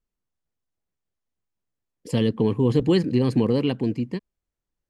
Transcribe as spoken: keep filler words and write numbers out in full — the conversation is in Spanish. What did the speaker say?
Sale como el jugo. ¿Se puede, digamos, morder la puntita?